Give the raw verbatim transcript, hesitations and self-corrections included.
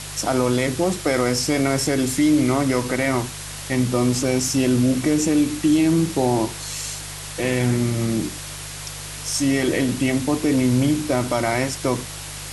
a lo lejos, pero ese no es el fin, ¿no? Yo creo. Entonces, si el buque es el tiempo, em, si el, el tiempo te limita para esto,